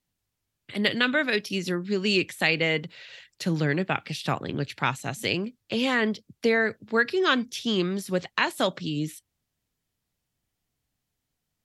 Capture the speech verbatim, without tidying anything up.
And a number of O Ts are really excited to learn about Gestalt language processing, and they're working on teams with S L Ps